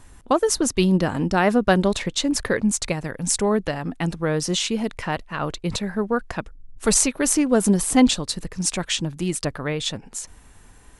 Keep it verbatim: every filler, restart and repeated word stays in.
While this was being done, Diva bundled her chintz curtains together and stored them and the roses she had cut out into her work cupboard, for secrecy was an essential to the construction of these decorations.